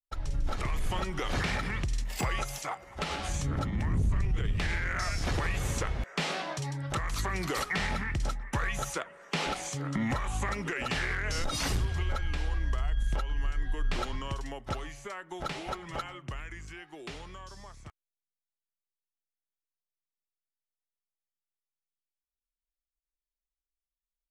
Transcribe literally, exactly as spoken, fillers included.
Dafangar, Faisa, Masanga, yeah, Faisa, Dafangar, Faisa, Masanga, yeah. Google loan back, Solman ko donor, ma paisa ko gold mal, badi se ko owner, ma.